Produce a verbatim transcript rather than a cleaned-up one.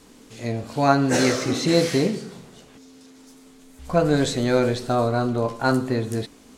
En Juan diecisiete, cuando el Señor está orando antes de